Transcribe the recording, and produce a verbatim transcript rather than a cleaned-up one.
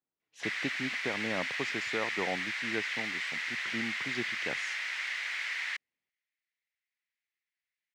Cette technique permet à un processeur de rendre l'utilisation de son pipeline plus efficace.